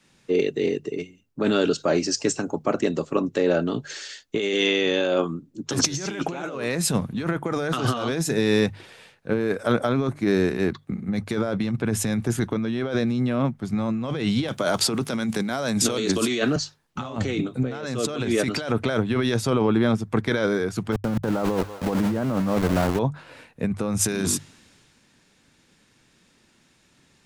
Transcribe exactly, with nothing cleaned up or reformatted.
de, de, de, bueno, de los países que están compartiendo frontera, ¿no? Eh, Es que entonces, yo sí, recuerdo claro. eso, yo recuerdo eso, Ajá, ¿sabes? Eh, eh, al- algo que eh, me queda bien presente es que cuando yo iba de niño, pues no, no veía pa- absolutamente nada en ¿no veis soles. bolivianos? Ah, ok, No, n- no nada veías en solo soles. Sí, bolivianos. claro, claro. Yo veía solo bolivianos porque era de, supuestamente el lado boliviano, ¿no? Del lago. Mm, Entonces,